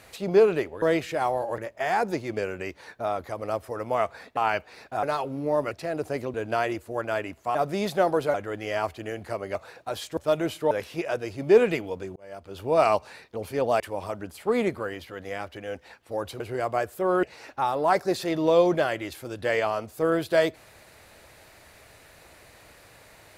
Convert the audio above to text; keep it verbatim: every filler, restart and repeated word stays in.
Humidity, we're gray shower or to add the humidity uh, coming up for tomorrow. Five, uh, not warm. I tend to think it'll be ninety-four, ninety-five. Now these numbers are during the afternoon coming up. A thunderstorm. The, uh, the humidity will be way up as well. It'll feel like to one hundred three degrees during the afternoon for tomorrow. By Thursday, uh, likely see low nineties for the day on Thursday.